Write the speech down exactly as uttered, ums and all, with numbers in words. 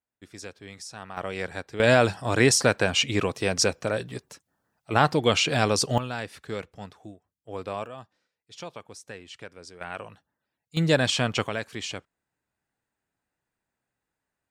Fizetőink számára érhető el a részletes írott jegyzettel együtt. Látogass el az onlifekör pont hu oldalra, és csatlakozz te is kedvező áron. Ingyenesen csak a legfrissebb